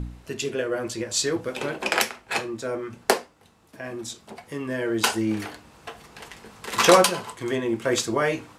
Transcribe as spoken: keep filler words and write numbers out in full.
to jiggle it around to get a seal, but and um, and in there is the charger, conveniently placed away.